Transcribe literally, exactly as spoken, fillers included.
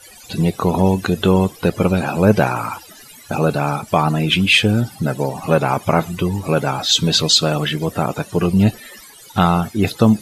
někoho, kdo teprve hledá. Hledá Pána Ježíše, nebo hledá pravdu, hledá smysl svého života a tak podobně. A je v tom